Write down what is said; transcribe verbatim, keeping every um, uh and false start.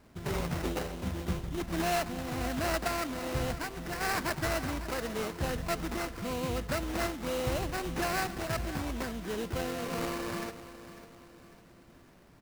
निकले हैं मैदान में हम चाहते भी पर लेकर, अब देखो दम लेंगे हम जाके अपनी मंजिल पर।